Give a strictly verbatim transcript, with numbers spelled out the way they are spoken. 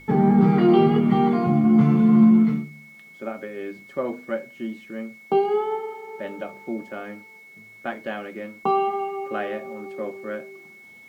So that bit is twelfth fret G string, bend up full tone, back down again, play it on the twelfth fret,